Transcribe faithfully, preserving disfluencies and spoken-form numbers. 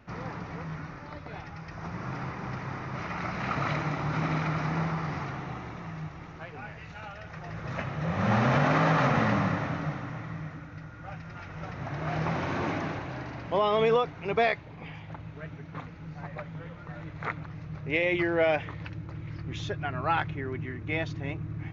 Hold on, let me look in the back. Yeah, you're uh, you're sitting on a rock here with your gas tank.